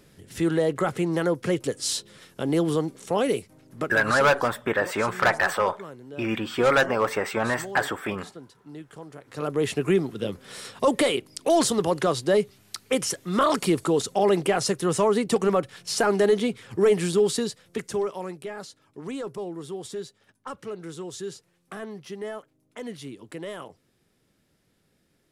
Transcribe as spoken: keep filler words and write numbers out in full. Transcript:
Fuel graphene nanoplatelets. News on Friday. La nueva conspiración fracasó y dirigió las negociaciones a su fin. Okay, also on the podcast today, it's Malky, of course, Oil and Gas Sector Authority, talking about Sound Energy, Range Resources, Victoria Oil and Gas, Rio Bowl Resources, Upland Resources, and Genel Energy, or Genel.